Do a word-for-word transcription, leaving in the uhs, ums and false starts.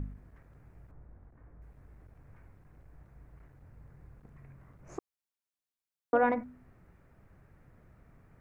ધોરણ